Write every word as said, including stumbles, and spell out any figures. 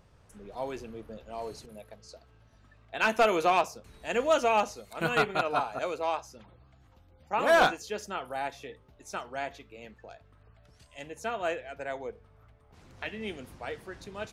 always in movement and always doing that kind of stuff. And I thought it was awesome. And it was awesome. I'm not even going to lie. That was awesome. Problem yeah. is, it's just not Ratchet. It's not Ratchet gameplay. And it's not like that I would... I didn't even fight for it too much.